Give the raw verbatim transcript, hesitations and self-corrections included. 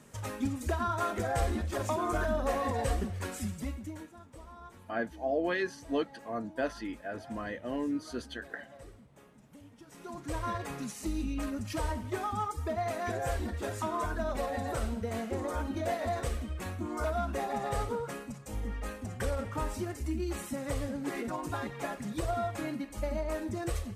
You've got girl, you're just oh, no. I've always looked on Bessie as my own sister. They just don't like to see you try your best. Girl, you're just oh, no. Run there, run there, run there. Girl, cause you're decent. They don't like that you're independent.